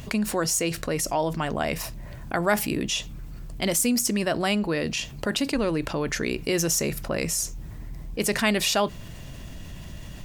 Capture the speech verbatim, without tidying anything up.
looking for a safe place all of my life, a refuge. And it seems to me that language, particularly poetry, is a safe place. It's a kind of shelter